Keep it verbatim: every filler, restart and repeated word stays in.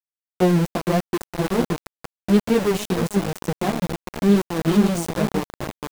не требующего самостоятельного, не изменения себя.